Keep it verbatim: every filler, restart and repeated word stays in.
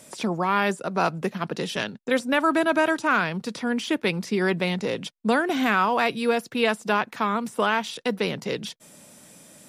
to rise above the competition. There's never been a better time to turn shipping to your advantage. Learn how at U S P S dot com slash advantage.